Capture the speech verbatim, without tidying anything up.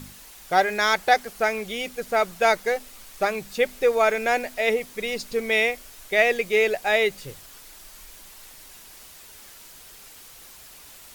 कर्नाटक सङ्गीत शब्दक संक्षिप्त वर्णन एहि पृष्ठमे कयल गेल अछि।